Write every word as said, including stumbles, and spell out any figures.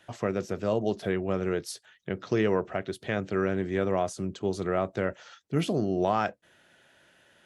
software that's available today, whether it's you know Clio or Practice Panther or any of the other awesome tools that are out there, there's a lot